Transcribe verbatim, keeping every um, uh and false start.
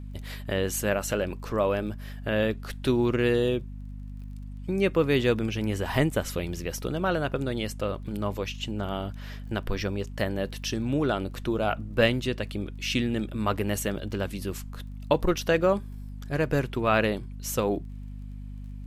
z Russellem Crowe'em, który nie powiedziałbym, że nie zachęca swoim zwiastunem, ale na pewno nie jest to nowość na, na poziomie Tenet czy Mulan, która będzie takim silnym magnesem dla widzów. Oprócz tego repertuary są